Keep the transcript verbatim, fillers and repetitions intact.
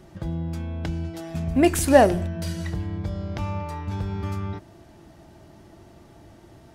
Mix well.